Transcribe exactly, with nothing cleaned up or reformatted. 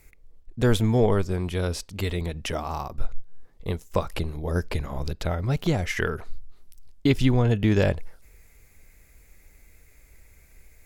there's more than just getting a job and fucking working all the time. Like, yeah, sure. If you want to do that,